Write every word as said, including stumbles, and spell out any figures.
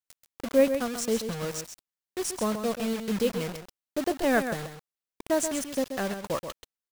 The great conversationalist is scornful and indignant with the paraffin because he is kept out of court.